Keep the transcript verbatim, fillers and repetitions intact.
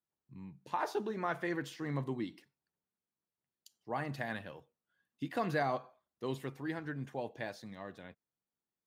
possibly my favorite stream of the week, Ryan Tannehill. He comes out, those for three hundred twelve passing yards, and I